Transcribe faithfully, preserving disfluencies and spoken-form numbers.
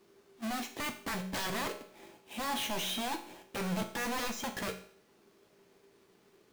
Mostré Tartaret, Herr Sushi, en Victoria's Secret.